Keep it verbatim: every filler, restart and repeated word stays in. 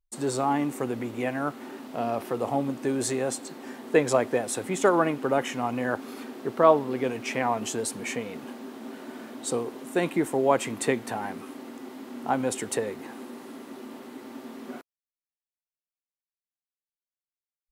designed for the beginner, uh, for the home enthusiast, things like that. So if you start running production on there, you're probably going to challenge this machine. So thank you for watching TIG Time. I'm Mister TIG.